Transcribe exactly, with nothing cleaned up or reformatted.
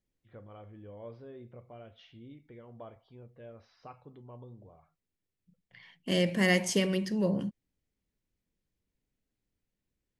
Dica maravilhosa, ir para Paraty, pegar um barquinho até Saco do Mamanguá. É, Paraty é muito bom.